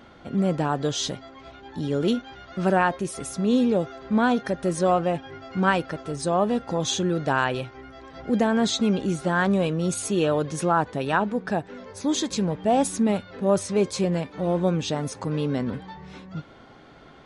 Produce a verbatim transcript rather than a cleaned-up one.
ne dadoše. Ili, vrati se Smiljo, majka te zove, majka te zove, košulju daje. U današnjem izdanju emisije Od Zlata jabuka slušat ćemo pesme posvećene ovom ženskom imenu.